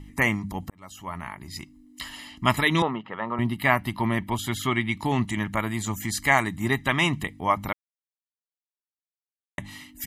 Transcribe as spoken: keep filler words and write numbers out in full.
tempo per la sua analisi. Ma tra i nomi che vengono indicati come possessori di conti nel paradiso fiscale direttamente o attraverso